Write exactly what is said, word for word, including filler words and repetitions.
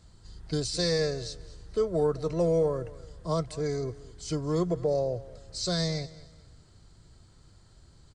This is the word of the Lord unto Zerubbabel, saying,